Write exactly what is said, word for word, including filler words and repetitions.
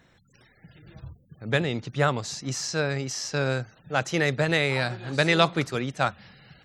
Bene, închipiamos. Is, uh, is uh, latine bene, uh, bene loquitur ita.